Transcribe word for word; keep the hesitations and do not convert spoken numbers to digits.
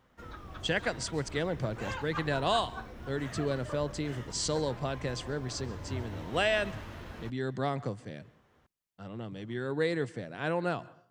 Check out the Sports Gambling Podcast, breaking down all thirty-two N F L teams with a solo podcast for every single team in the land. Maybe you're a Bronco fan. I don't know. Maybe you're a Raider fan. I don't know.